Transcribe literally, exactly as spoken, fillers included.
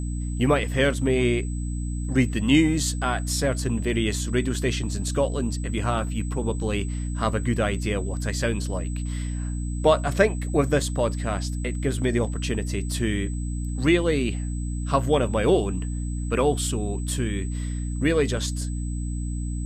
You might have heard me read the news at certain various radio stations in Scotland. If you have, you probably have a good idea what I sound like. But I think with this podcast, it gives me the opportunity to really have one of my own, but also to really just